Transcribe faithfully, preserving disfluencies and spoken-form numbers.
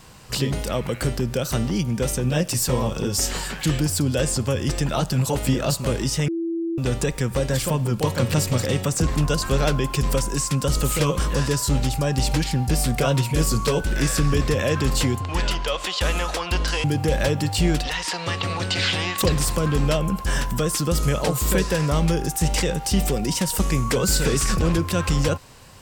Klingt, aber könnte daran liegen, dass der neunziger ist. Du bist so leise, weil ich den Atem raub wie Asthma. Ich häng an der Decke, weil dein Schwammel braucht keinen Platz. Mach ey, was sind denn das für Reime, Kid, was ist denn das für Flow? Und lässt du dich mal dich mischen, bist du gar nicht mehr so dope. Ich bin mit der Attitude. Mutti, darf ich eine Runde drehen? Mit der Attitude. Leise, meine Mutti schläft. Von ist meinen Namen. Weißt du, was mir auffällt? Dein Name ist nicht kreativ und ich heiß fucking Ghostface. Ohne Plagiat.